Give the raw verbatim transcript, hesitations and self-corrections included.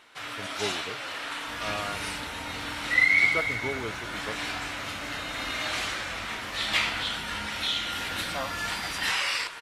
контролове. Очаквам голове, защото и бързо.